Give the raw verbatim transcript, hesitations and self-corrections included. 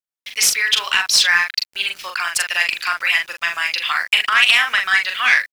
this spiritual, abstract, meaningful concept that I can comprehend with my mind and heart. And I am my mind and heart.